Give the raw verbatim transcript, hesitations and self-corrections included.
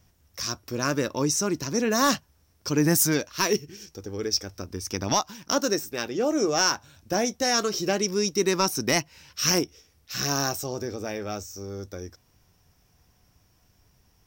カップラーメン美味しそうに食べるな。これです。はい。とても嬉しかったんですけども。あとですね、あの夜は、だいたいあの左向いて寝ますね。はい。はぁ、そうでございます。という